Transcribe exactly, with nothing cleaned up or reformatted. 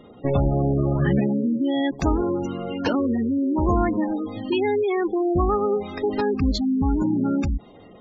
万人月光勾勒你模样，念念不忘，可放空成往往。